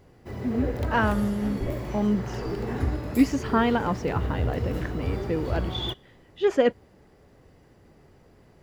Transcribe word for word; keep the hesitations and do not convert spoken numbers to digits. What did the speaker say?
Mhm. Ähm, und unser Highlight, also ja, Highlight eigentlich nicht, weil er ist, ist ein sehr